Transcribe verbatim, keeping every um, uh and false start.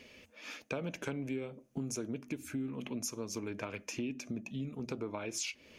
Damit können wir unser Mitgefühl und unsere Solidarität mit ihnen unter Beweis stellen.